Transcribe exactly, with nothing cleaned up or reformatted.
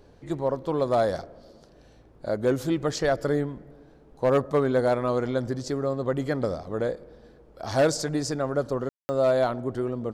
ക്ക് പുറത്തുള്ളതായ ഗൾഫിൽ പക്ഷേ അത്രയും കുഴപ്പമില്ല. കാരണം അവരെല്ലാം തിരിച്ചിവിടെ വന്ന് പഠിക്കേണ്ടതാണ്. അവിടെ ഹയർ സ്റ്റഡീസിന് അവിടെ തുടരുന്നതായ ആൺകുട്ടികളും